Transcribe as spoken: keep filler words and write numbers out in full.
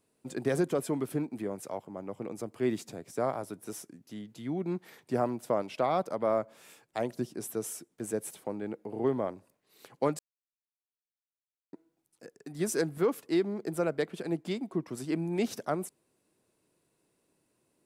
Und in der Situation befinden wir uns auch immer noch in unserem Predigtext. Ja? Also das, die, die Juden, die haben zwar einen Staat, aber eigentlich ist das besetzt von den Römern. Und Jesus entwirft eben in seiner Bergpredigt eine Gegenkultur, sich eben nicht an